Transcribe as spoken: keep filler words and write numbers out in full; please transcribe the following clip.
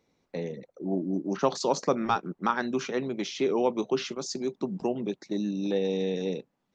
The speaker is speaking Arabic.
آه، و- و- وشخص اصلا ما, ما عندوش علم بالشيء، هو بيخش بس بيكتب برومبت لل